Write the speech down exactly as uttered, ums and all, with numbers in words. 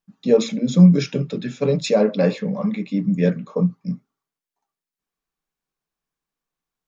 die als Lösung bestimmter Differentialgleichungen angegeben werden konnten.